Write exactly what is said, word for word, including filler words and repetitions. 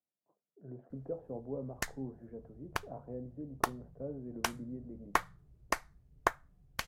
Le sculpteur sur bois Marko Jujatović a réalisé l'iconostase et le mobilier de l'église.